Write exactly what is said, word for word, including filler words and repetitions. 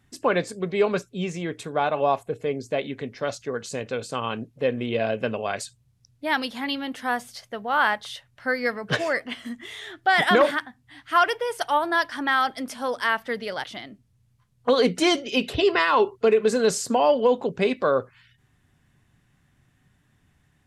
this point, it's, it would be almost easier to rattle off the things that you can trust George Santos on than the uh, than the lies. Yeah, and we can't even trust the watch per your report. But um, nope. how, how did this all not come out until after the election? Well, it did. It came out, but it was in a small local paper.